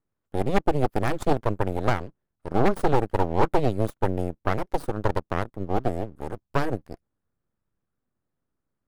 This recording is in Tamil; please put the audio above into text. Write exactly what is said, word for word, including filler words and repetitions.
பெரிய பெரிய பினான்சியல் கம்பெனி எல்லாம் ரூல்ஸில் இருக்கிற ஓட்டையை யூஸ் பண்ணி பணத்தை சுரண்டதை பார்க்கும்போது வெறுப்பா இருக்கு.